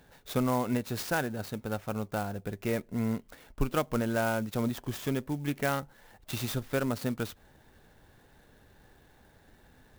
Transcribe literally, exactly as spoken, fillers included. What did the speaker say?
sono necessarie da sempre da far notare, perché mh, purtroppo nella, diciamo, discussione pubblica ci si sofferma sempre